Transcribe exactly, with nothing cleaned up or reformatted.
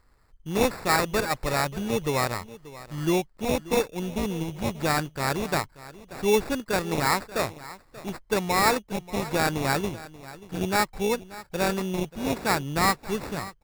ने साइबर अपराधियों द्वारा लोकें ते उनकी निजी जानकारी का शोषण करने आस्ते इस्तेमाल की जाने वाली सीनाखोर रणनीतियों का नाखुश है।